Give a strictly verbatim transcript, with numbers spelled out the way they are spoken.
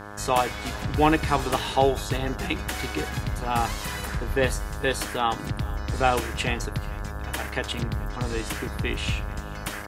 side, you want to cover the whole sandbank to get uh, the best, best um, available chance of uh, catching one of these good fish.